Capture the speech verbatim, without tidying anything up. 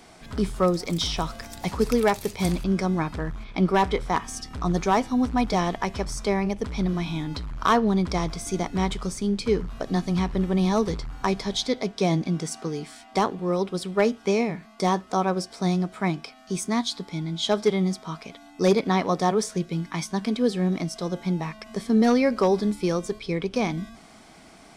He froze in shock. I quickly wrapped the pin in gum wrapper and grabbed it fast. On the drive home with my dad, I kept staring at the pin in my hand. I wanted Dad to see that magical scene too, but nothing happened when he held it. I touched it again in disbelief. That world was right there. Dad thought I was playing a prank. He snatched the pin and shoved it in his pocket. Late at night while Dad was sleeping, I snuck into his room and stole the pin back. The familiar golden fields appeared again.